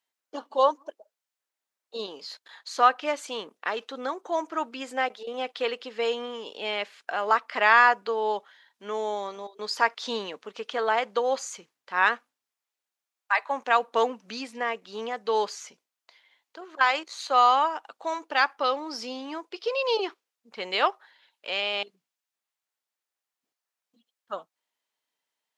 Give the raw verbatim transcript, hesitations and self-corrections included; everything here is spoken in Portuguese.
Tu compra isso. Só que assim, aí tu não compra o bisnaguinha, aquele que vem, eh, f ah, lacrado no no no saquinho, porque aquele lá é doce, tá. Vai comprar o pão bisnaguinha doce. Tu vai só comprar pãozinho pequenininho, entendeu. Eh, pão.